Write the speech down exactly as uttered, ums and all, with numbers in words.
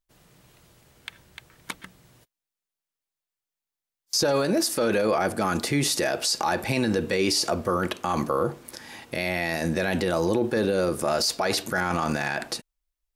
So in this photo, I've gone two steps. I painted the base a burnt umber, and then I did a little bit of uh, spice brown on that.